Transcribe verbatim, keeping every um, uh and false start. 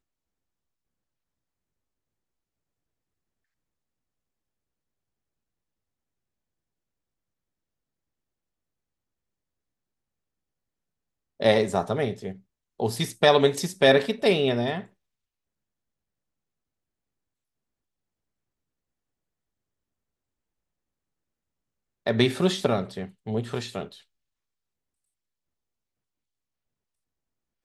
É, exatamente. Ou se pelo menos se espera que tenha, né? É bem frustrante, muito frustrante.